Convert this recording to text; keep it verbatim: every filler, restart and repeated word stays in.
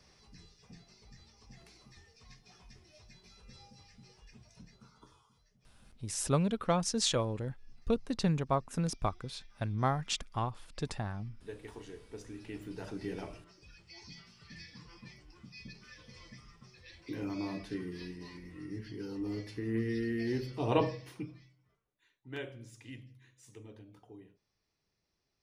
He slung it across his shoulder, put the tinderbox in his pocket and marched off to town.